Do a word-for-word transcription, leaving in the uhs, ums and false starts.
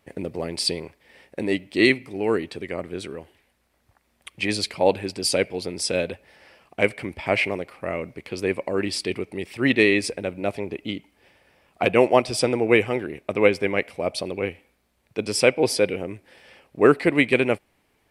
and the blind seeing, and they gave glory to the God of Israel. Jesus called his disciples and said, I have compassion on the crowd because they've already stayed with me three days and have nothing to eat. I don't want to send them away hungry, otherwise they might collapse on the way. The disciples said to him, where could we get enough